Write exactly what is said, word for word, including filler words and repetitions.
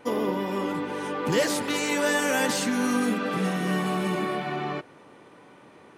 Bless me where I should be.